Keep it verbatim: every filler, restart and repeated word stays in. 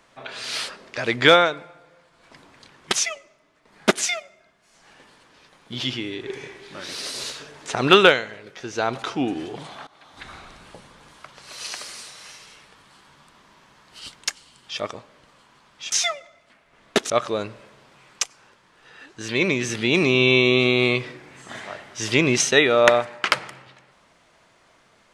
Got a gun. Yeah. Time to learn, cause I'm cool. Chuckle. Chuckling. Zvini, Zvini. Zvini, say ya.